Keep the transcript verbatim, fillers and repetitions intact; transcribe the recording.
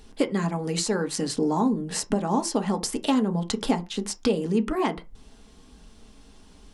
It not only serves as lungs, but also helps the animal to catch its daily bread.